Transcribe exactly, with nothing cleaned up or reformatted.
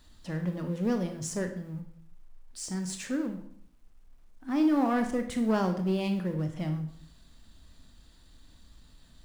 And it was really, in a certain sense, true. I know Arthur too well to be angry with him.